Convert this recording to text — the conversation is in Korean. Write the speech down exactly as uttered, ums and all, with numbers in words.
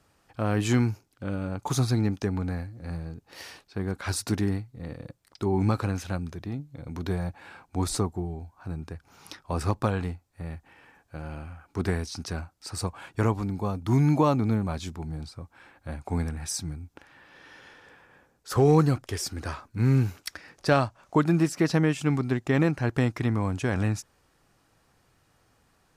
아, 요즘 어, 코 선생님 때문에 에, 저희가 가수들이 에, 또 음악하는 사람들이 에, 무대에 못 서고 하는데 어서 빨리 에, 어, 무대에 진짜 서서 여러분과 눈과 눈을 마주 보면서 에, 공연을 했으면 소원이 없겠습니다. 음, 자, 골든디스크에 참여해주시는 분들께는 달팽이 크림의 원조 엘렌